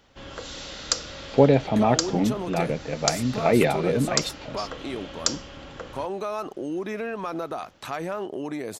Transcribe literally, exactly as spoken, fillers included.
Vor der Vermarktung lagert der Wein drei Jahre im Eichenfass.